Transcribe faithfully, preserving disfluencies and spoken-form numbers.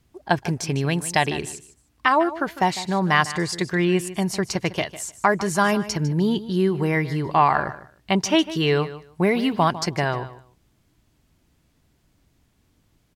of continuing studies. Our professional master's degrees and certificates are designed to meet you where you are and take you where you want to go.